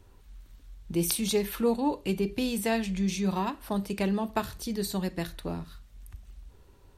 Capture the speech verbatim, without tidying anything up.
Des sujets floraux et des paysages du Jura font également partie de son répertoire.